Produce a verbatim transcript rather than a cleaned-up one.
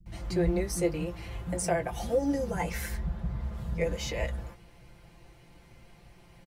to a new city and started a whole new life, you're the shit.